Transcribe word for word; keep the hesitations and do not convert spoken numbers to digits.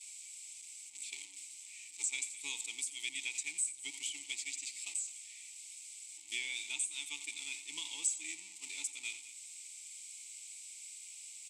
Okay. Das heißt, pass auf, da müssen wir, wenn die Latenz wird bestimmt gleich richtig krass. Wir lassen einfach den anderen immer ausreden und erst bei einer